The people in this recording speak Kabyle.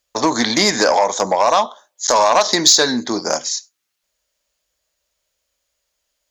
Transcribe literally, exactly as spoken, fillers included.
ɣer ugellid ɣer tmeɣra teɣra timsal n tudert.